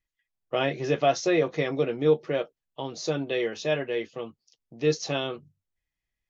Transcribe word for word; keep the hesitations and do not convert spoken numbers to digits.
right? Because if I say, okay, I'm going to meal prep on Sunday or Saturday from this time